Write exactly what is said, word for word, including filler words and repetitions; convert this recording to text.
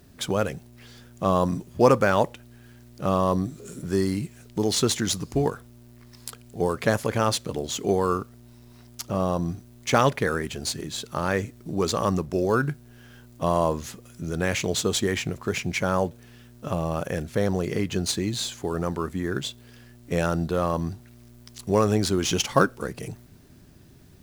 wedding. Um, what about um, the Little Sisters of the Poor, or Catholic hospitals, or um, child care agencies? I was on the board of the National Association of Christian Child uh, and Family Agencies for a number of years, and um, one of the things that was just heartbreaking